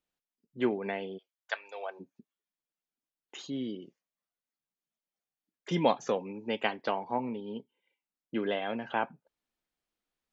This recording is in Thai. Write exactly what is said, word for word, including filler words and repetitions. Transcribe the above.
อยู่ในจำนวนที่ที่เหมาะสมในการจองห้องนี้อยู่แล้วนะครับ